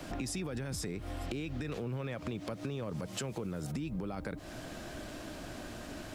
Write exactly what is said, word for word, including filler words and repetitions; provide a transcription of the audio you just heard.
इसी वजह से एक दिन उन्होंने अपनी पत्नी और बच्चों को नजदीक बुलाकर